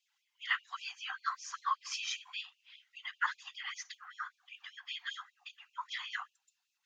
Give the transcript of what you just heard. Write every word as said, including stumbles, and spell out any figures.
Il approvisionne en sang oxygéné une partie de l'estomac, du duodénum et du pancréas.